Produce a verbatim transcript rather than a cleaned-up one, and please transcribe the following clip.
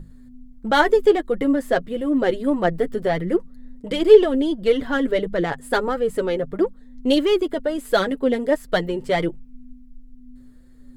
బాధితుల కుటుంబ సభ్యులు మరియు మద్దతుదారులు డెర్రీలోని గిల్డ్హాల్ వెలుపల సమావేశమైనప్పుడు నివేదికపై సానుకూలంగా స్పందించారు.